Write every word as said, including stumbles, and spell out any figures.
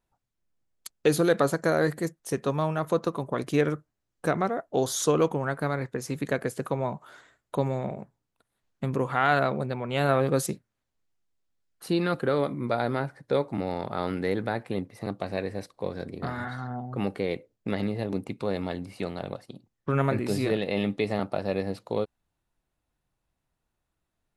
¿Eso le pasa cada vez que se toma una foto con cualquier cámara o solo con una cámara específica que esté como, como embrujada o endemoniada o algo así? Sí, no, creo, va más que todo como a donde él va que le empiezan a pasar esas cosas, digamos. Ah, Como que, imagínese algún tipo de maldición, algo así. por una Entonces él, maldición. él empiezan a pasar esas cosas